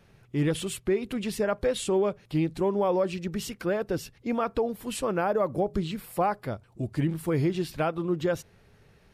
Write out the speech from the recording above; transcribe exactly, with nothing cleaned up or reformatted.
Ele é suspeito de ser a pessoa que entrou numa loja de bicicletas e matou um funcionário a golpes de faca. O crime foi registrado no dia